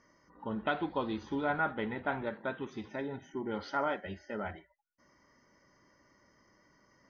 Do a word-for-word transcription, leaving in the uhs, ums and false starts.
Kontatuko dizudana benetan gertatu zitzaien zure osaba eta izebari.